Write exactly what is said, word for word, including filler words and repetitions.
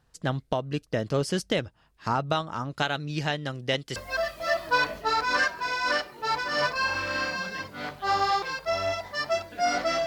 ng public dental system habang ang karamihan ng dentist